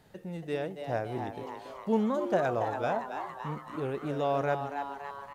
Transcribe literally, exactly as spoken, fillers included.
nə deyək, təvil edir. Bundan da əlavə ilə Rəbb